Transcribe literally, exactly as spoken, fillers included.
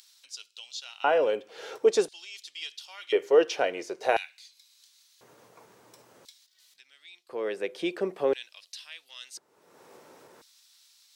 of Dongsha Island, which is believed to be a target for a Chinese attack. The Marine Corps is a key component of Taiwan's